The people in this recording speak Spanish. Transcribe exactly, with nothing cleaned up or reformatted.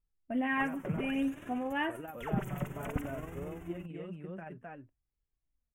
Hola, Hola, hola, Agustín, ¿cómo vas? hola, hola, Paula, ¿todo bien? ¿Y vos qué tal?